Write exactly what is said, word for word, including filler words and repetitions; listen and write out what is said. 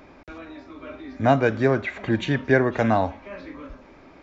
надо делать включи первый канал